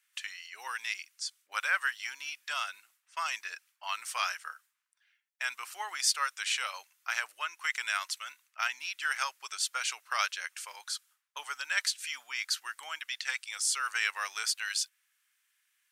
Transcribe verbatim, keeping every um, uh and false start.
to your needs. Whatever you need done, find it on Fiverr. And before we start the show, I have one quick announcement. I need your help with a special project, folks. Over the next few weeks, we're going to be taking a survey of our listeners.